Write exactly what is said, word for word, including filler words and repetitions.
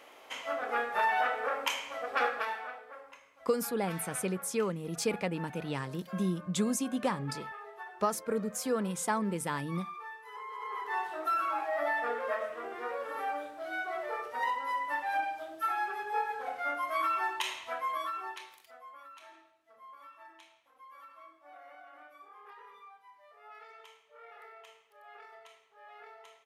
Consulenza, selezione e ricerca dei materiali di Giusy Di Gangi. Post-produzione e sound design